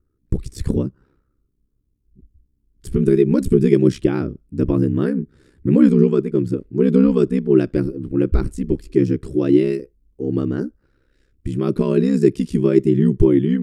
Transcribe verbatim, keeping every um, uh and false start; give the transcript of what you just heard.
pour qui tu crois. Tu peux me traiter, moi, tu peux me dire que moi, je suis cave de penser de même, mais moi, j'ai toujours voté comme ça. Moi, j'ai toujours voté pour, la per- pour le parti pour qui que je croyais au moment. Puis je m'en calisse de qui qui va être élu ou pas élu.